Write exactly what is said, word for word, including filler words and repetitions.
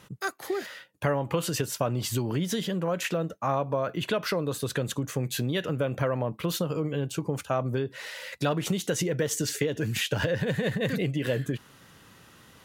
Ah, cool. Paramount Plus ist jetzt zwar nicht so riesig in Deutschland, aber ich glaube schon, dass das ganz gut funktioniert. Und wenn Paramount Plus noch irgendeine Zukunft haben will, glaube ich nicht, dass sie ihr bestes Pferd im Stall in die Rente